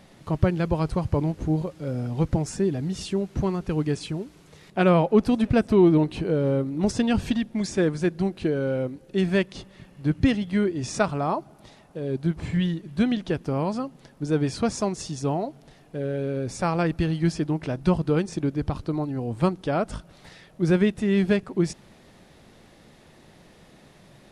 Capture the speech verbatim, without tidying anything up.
campagne laboratoire pardon, pour euh, repenser la mission point d'interrogation. Alors, autour du plateau, donc, euh, Monseigneur Philippe Mousset, vous êtes donc euh, évêque de Périgueux et Sarlat euh, depuis deux mille quatorze. Vous avez soixante-six ans. Euh, Sarlat et Périgueux, c'est donc la Dordogne, c'est le département numéro vingt-quatre. Vous avez été évêque aussi